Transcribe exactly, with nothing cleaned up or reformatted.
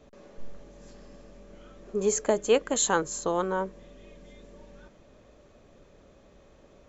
дискотека шансона